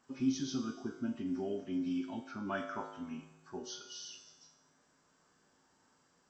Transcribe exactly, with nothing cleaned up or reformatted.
pieces of equipment involved in the ultramicrotomy process.